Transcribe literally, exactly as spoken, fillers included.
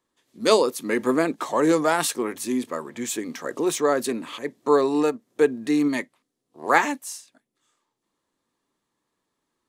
Millets may prevent cardiovascular disease by reducing triglycerides in hyperlipidemic rats.